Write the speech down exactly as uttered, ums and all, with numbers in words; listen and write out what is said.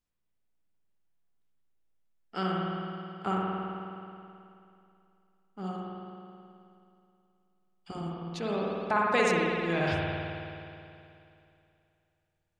嗯嗯嗯嗯，就当背景音乐。